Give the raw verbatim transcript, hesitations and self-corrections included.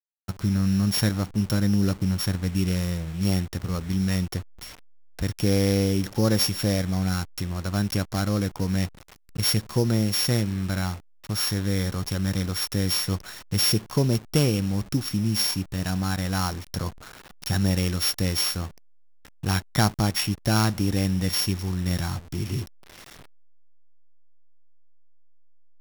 a cui non, non serve appuntare nulla, a cui non serve dire niente probabilmente, perché il cuore si ferma un attimo davanti a parole come "e se come sembra fosse vero ti amerei lo stesso, e se come temo tu finissi per amare l'altro ti amerei lo stesso". La capacità di rendersi vulnerabili.